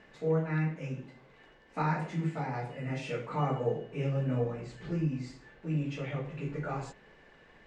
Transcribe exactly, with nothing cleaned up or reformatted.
four nine eight, five two five, and that's Chicago, Illinois. Please, we need your help to get the gospel.